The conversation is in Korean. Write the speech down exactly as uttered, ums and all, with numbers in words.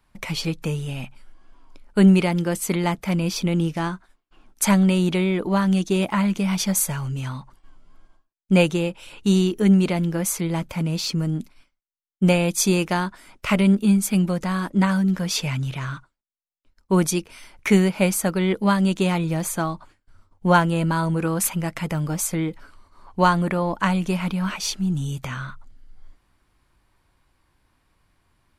가실 때에 은밀한 것을 나타내시는 이가 장래일을 왕에게 알게 하셨사오며 내게 이 은밀한 것을 나타내심은 내 지혜가 다른 인생보다 나은 것이 아니라 오직 그 해석을 왕에게 알려서 왕의 마음으로 생각하던 것을 왕으로 알게 하려 하심이니이다.